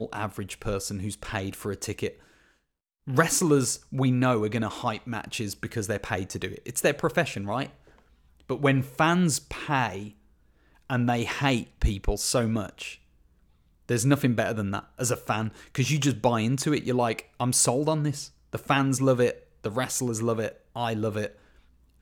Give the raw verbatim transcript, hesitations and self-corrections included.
or average person who's paid for a ticket. Wrestlers, we know, are going to hype matches because they're paid to do it. It's their profession, right? But when fans pay and they hate people so much, there's nothing better than that as a fan, because you just buy into it. You're like, I'm sold on this. The fans love it. The wrestlers love it. I love it.